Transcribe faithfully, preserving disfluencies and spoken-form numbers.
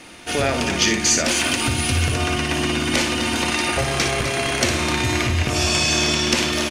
Pull out the jigsaw.